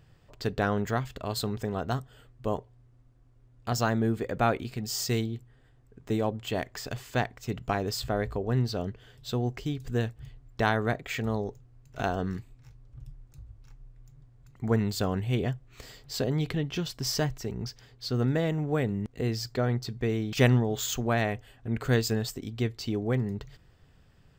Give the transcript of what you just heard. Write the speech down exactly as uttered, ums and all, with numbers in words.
to downdraft or something like that, but as I move it about you can see the objects affected by the spherical wind zone. So we'll keep the directional um, wind zone here. So, and you can adjust the settings. So the main wind is going to be general sway and craziness that you give to your wind.